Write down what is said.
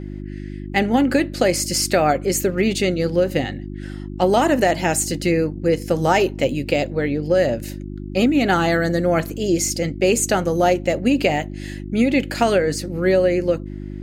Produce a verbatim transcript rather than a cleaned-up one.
And one good place to start is the region you live in. A lot of that has to do with the light that you get where you live. Amy and I are in the Northeast, and based on the light that we get, muted colors really look